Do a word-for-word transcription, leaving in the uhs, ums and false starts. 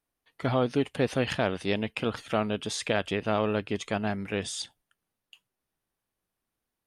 Cyhoeddwyd pethau cherddi yn y cylchgrawn y dysgiadydd a olygid gan Emrys.